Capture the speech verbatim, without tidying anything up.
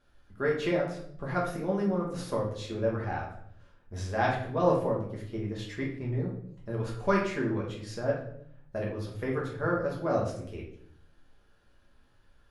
A great chance, perhaps the only one of the sort that she would ever have. Missus Ashe could well afford to give Katy this treat, he knew, and it was quite true what she said, that it was a favour to her as well as to Katy.